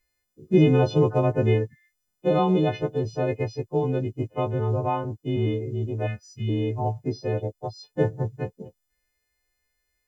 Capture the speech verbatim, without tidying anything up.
e quindi me la sono cavata bene. Però mi lascia pensare che a seconda di chi trovano davanti i diversi officer possa